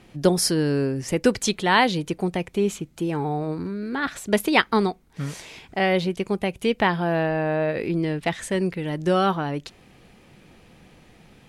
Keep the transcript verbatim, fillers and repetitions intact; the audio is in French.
Dans ce, cette optique-là, j'ai été contactée, c'était en mars, bah, c'était il y a un an. Mmh. Euh, j'ai été contactée par euh, une personne que j'adore, avec